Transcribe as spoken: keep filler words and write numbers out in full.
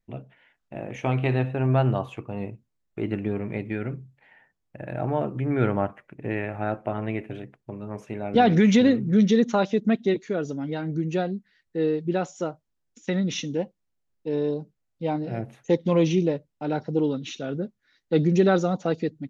E, şu anki hedeflerim ben de az çok hani belirliyorum, ediyorum. E, ama bilmiyorum artık e, hayat bana ne getirecek bu konuda nasıl Ya ilerlemeyi günceli düşünüyorum. günceli takip etmek gerekiyor her zaman. Yani güncel e, bilhassa senin işinde e, yani Evet. teknolojiyle alakadar olan işlerde ya günceli her zaman takip etmek